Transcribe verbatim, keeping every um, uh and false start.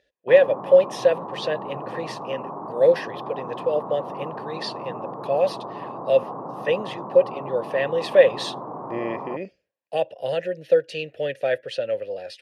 We have a zero point seven percent increase in groceries, putting the twelve-month increase in the cost of things you put in your family's face mm-hmm. up one hundred thirteen point five percent over the last